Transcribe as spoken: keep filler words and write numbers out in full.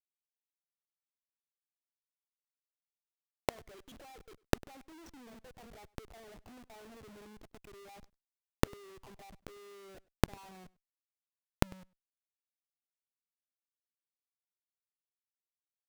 Ok, ¿y cuál, cuál fue su momento tan práctico? ¿Habías comentado en algún momento que querías eh, comprarte la...